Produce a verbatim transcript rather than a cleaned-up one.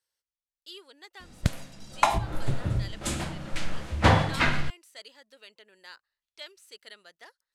ఈ ఉన్నతాంశం జిన్వాంగ్ వద్ద నలభై కిలోమీటర్లు, నాగాలాండ్ సరిహద్దు వెంటనున్న టెంప్ శిఖరం వద్ద